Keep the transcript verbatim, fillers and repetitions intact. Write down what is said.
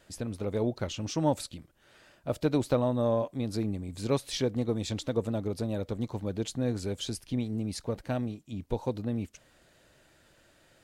ministrem zdrowia Łukaszem Szumowskim. A wtedy ustalono między innymi wzrost średniego miesięcznego wynagrodzenia ratowników medycznych ze wszystkimi innymi składkami i pochodnymi w